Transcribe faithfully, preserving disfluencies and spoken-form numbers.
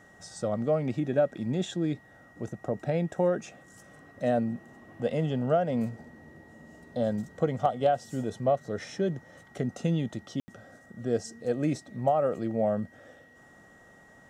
So I'm going to heat it up initially with a propane torch and the engine running, and putting hot gas through this muffler should continue to keep this at least moderately warm.